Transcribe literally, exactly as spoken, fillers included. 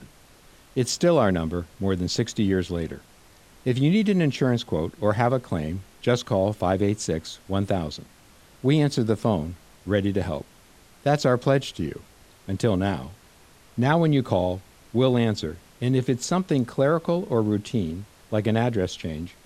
It's still our number more than sixty years later. If you need an insurance quote or have a claim, just call five eight six, one thousand. We answer the phone, ready to help. That's our pledge to you. Until now. Now when you call, we'll answer, and if it's something clerical or routine, like an address change,